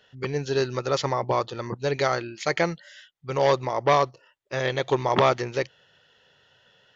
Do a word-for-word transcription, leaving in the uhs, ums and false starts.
بننزل المدرسة مع بعض، لما بنرجع السكن بنقعد مع بعض، آه، ناكل مع بعض، نذاكر